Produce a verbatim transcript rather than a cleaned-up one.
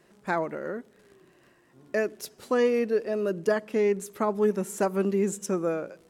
powder. It played in the decades, probably the seventies to the